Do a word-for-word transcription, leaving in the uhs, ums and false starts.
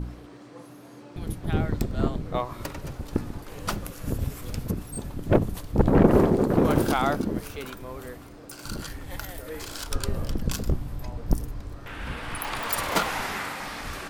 Too much power to the belt. Oh. Too much power from a shitty motor.